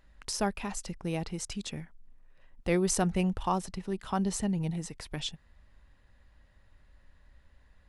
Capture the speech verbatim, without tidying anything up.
sarcastically at his teacher. There was something positively condescending in his expression.